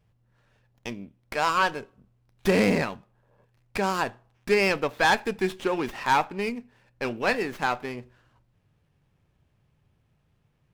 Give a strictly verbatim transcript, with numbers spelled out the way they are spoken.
And god damn, god damn, the fact that this show is happening, and when it is happening,